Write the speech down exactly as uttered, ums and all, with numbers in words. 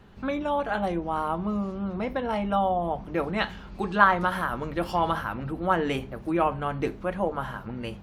ไม่รอดอะไรวะมึงไม่เป็นไรหรอกเดี๋ยวเนี่ยกูไลน์มาหามึงจะคอมาหามึงทุกวันเลยเดี๋ยวกูยอมนอนดึกเพื่อโทรมาหามึงเลย